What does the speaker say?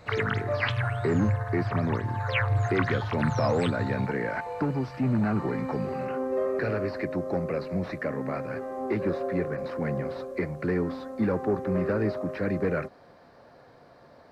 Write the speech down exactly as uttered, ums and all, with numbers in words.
Él es Manuel. Ellas son Paola y Andrea. Todos tienen algo en común. Cada vez que tú compras música robada, ellos pierden sueños, empleos y la oportunidad de escuchar y ver arte.